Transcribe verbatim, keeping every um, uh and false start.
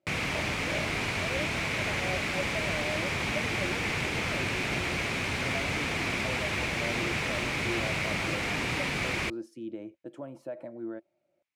It was a C day. The twenty-second we were